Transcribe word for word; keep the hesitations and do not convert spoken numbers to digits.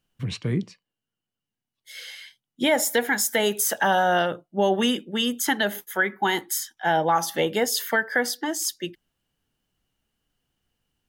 different states? Yes, different states. Uh, well, we, we tend to frequent uh, Las Vegas for Christmas because